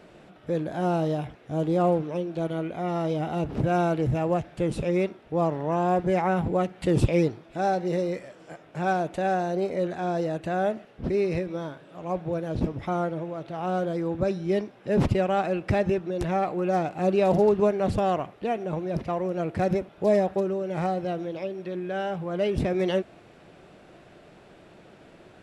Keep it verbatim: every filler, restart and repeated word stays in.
في الآية. اليوم عندنا الآية الثالثة والتسعين والرابعة والتسعين. هذه هاتان الآيتان فيهما ربنا سبحانه وتعالى يبين افتراء الكذب من هؤلاء اليهود والنصارى، لأنهم يفترون الكذب ويقولون هذا من عند الله وليس من عند